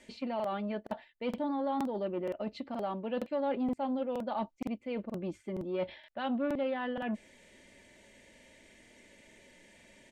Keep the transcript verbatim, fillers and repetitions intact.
yeşil alan ya da beton alan da olabilir, açık alan bırakıyorlar, insanlar orada aktivite yapabilsin diye. Ben böyle yerler